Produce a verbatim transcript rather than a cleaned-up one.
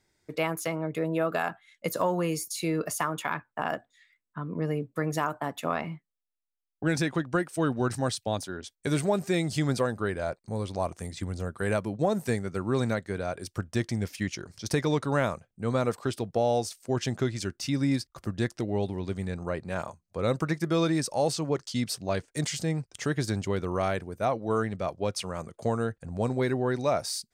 dancing or doing yoga, it's always to a soundtrack that um, really brings out that joy. We're going to take a quick break for a word from our sponsors. If there's one thing humans aren't great at, well, there's a lot of things humans aren't great at, but one thing that they're really not good at is predicting the future. Just take a look around. No amount of crystal balls, fortune cookies, or tea leaves could predict the world we're living in right now. But unpredictability is also what keeps life interesting. The trick is to enjoy the ride without worrying about what's around the corner. And one way to worry less